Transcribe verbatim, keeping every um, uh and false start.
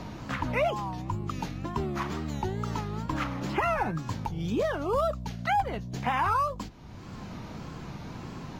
Eight. Ten. You did it, pal.